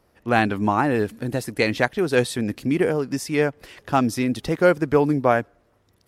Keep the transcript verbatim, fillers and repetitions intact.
Land of Mine, a fantastic Danish actor, was also in The Commuter early this year, comes in to take over the building by